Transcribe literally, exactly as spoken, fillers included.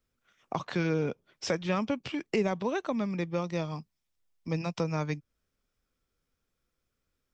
Alors que ça devient un peu plus élaboré quand même, les burgers, hein. Maintenant, t'en as avec